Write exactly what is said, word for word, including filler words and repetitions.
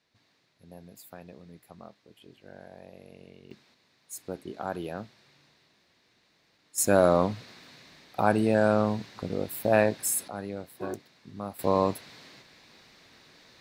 And then let's find it when we come up, which is right, split the audio. So, audio, go to effects, audio effect, muffled.